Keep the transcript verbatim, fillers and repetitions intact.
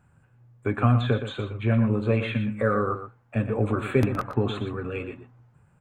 The concepts of generalization, error, and overfitting are closely related.